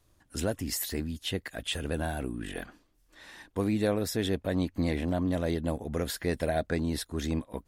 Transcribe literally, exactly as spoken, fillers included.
Zlatý střevíček a červená růže. Povídalo se, že paní kněžna měla jednou obrovské trápení s kuřím okem.